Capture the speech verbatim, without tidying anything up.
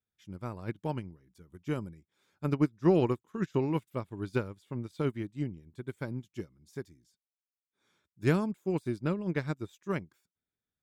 of Allied bombing raids over Germany, and the withdrawal of crucial Luftwaffe reserves from the Soviet Union to defend German cities. The armed forces no longer had the strength